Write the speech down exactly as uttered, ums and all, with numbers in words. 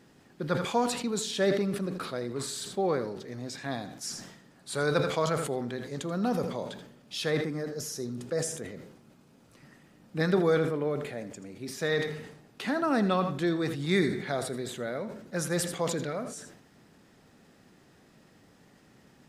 But the pot he was shaping from the clay was spoiled in his hands. So the potter formed it into another pot, shaping it as seemed best to him. Then the word of the Lord came to me. He said, "Can I not do with you, house of Israel, as this potter does?